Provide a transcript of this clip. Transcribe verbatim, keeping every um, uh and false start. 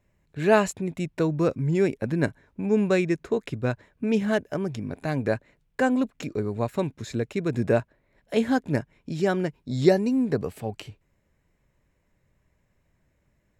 ꯔꯥꯖꯅꯤꯇꯤ ꯇꯧꯕ ꯃꯤꯑꯣꯏ ꯑꯗꯨꯅ ꯃꯨꯝꯕꯥꯏꯗ ꯊꯣꯛꯈꯤꯕ ꯃꯤꯍꯥꯠ ꯑꯃꯒꯤ ꯃꯇꯥꯡꯗ ꯀꯥꯡꯂꯨꯞꯀꯤ ꯑꯣꯏꯕ ꯋꯥꯐꯝ ꯄꯨꯁꯤꯜꯂꯛꯈꯤꯕꯗꯨꯗ ꯑꯩꯍꯥꯛꯅ ꯌꯥꯝꯅ ꯌꯥꯅꯤꯡꯗꯕ ꯐꯥꯎꯈꯤ ꯫